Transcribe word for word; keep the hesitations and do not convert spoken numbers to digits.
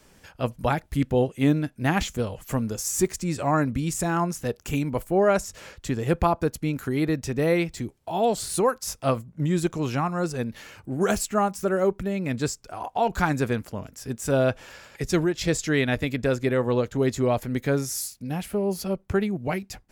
of black people in Nashville, from the sixties R and B sounds that came before us to the hip hop that's being created today, to all sorts of musical genres and restaurants that are opening and just all kinds of influence. It's a, it's a rich history, and I think it does get overlooked way too often because Nashville's a pretty white